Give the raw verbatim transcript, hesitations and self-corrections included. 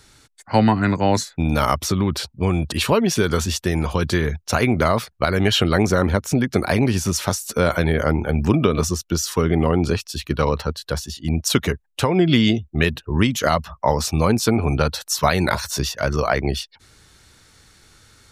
Hau mal einen raus. Na, absolut. Und ich freue mich sehr, dass ich den heute zeigen darf, weil er mir schon lange sehr am Herzen liegt. Und eigentlich ist es fast äh, eine, ein, ein Wunder, dass es bis Folge neunundsechzig gedauert hat, dass ich ihn zücke. Tony Lee mit Reach Up aus neunzehnhundertzweiundachtzig. Also eigentlich